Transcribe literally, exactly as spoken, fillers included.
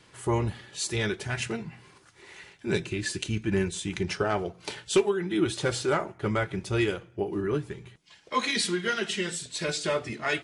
phone stand attachment. In that case, to keep it in so you can travel. So what we're going to do is test it out, come back and tell you what we really think. Okay, so we've got a chance to test out the